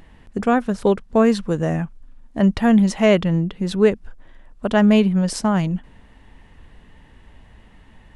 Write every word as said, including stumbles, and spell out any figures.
The driver thought boys were there, and turned his head and his whip, but I made him a sign.